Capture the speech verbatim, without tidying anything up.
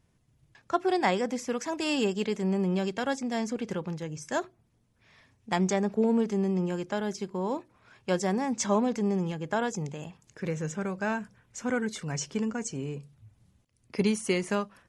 커플은 나이가 들수록 상대의 얘기를 듣는 능력이 떨어진다는 소리 들어본 적 있어? 남자는 고음을 듣는 능력이 떨어지고 여자는 저음을 듣는 능력이 떨어진대. 그래서 서로가 서로를 중화시키는 거지. 그리스에서